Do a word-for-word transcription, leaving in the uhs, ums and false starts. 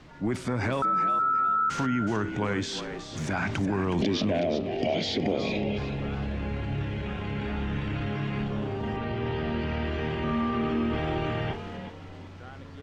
With the help of free workplace, that world is now possible.